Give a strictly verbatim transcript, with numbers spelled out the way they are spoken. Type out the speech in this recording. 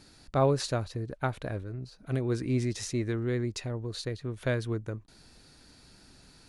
Bowers started after Evans, and it was easy to see the really terrible state of affairs with them.